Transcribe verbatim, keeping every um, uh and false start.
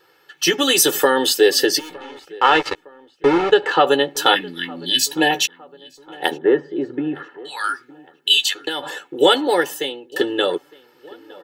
Jubilees affirms this as Isaac in the covenant timeline must match, and this is before Egypt. Now, one more thing to note.